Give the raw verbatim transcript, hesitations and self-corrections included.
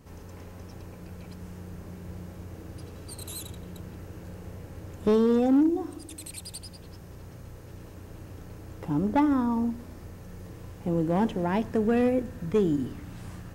In, come down, and we're going to write the word the.